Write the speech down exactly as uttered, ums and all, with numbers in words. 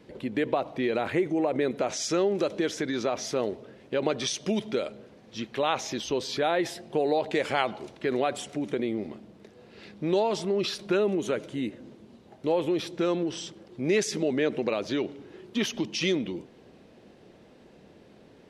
que debater a regulamentação da terceirização é uma disputa de classes sociais, coloca errado, porque não há disputa nenhuma. Nós não estamos aqui, nós não estamos, nesse momento no Brasil, discutindo